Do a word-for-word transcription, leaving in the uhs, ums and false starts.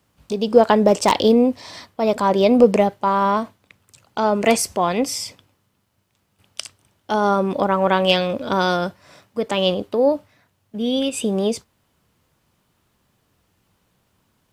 Jadi gue akan bacain pada kalian beberapa um, respons um, orang-orang yang uh, gue tanyain itu di sini.